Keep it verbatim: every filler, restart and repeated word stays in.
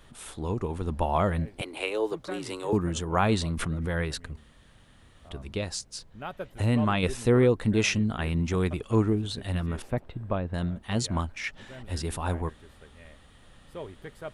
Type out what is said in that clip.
float over the bar and inhale the pleasing odors arising from the various components to the guests. And in my ethereal condition, I enjoy the odors and am affected by them as much as if I were